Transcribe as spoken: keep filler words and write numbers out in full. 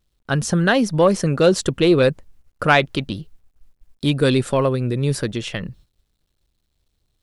"And some nice boys and girls to play with," cried Kitty, eagerly following the new suggestion.